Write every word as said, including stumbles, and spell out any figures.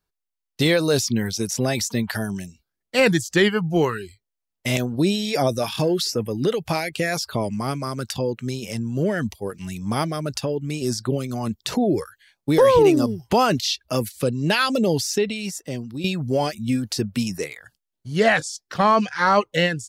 Dear listeners, it's Langston Kerman. And it's David Borey. And we are the hosts of a little podcast called My Mama Told Me. And more importantly, My Mama Told Me is going on tour. We are Woo! hitting a bunch of phenomenal cities, and we want you to be there. Yes, come out and